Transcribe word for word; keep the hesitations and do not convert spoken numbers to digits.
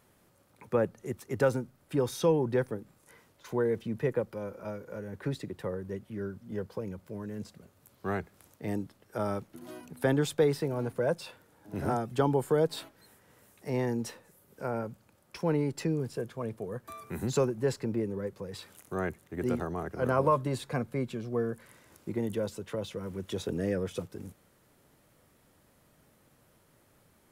but it, it doesn't feel so different where if you pick up a, a, an acoustic guitar that you're, you're playing a foreign instrument. Right. And uh, Fender spacing on the frets, mm-hmm. uh, jumbo frets, and uh, twenty-two instead of twenty-four, mm-hmm. so that this can be in the right place. Right, you get the, that harmonic. And right I place. love these kind of features where you can adjust the truss rod with just a nail or something.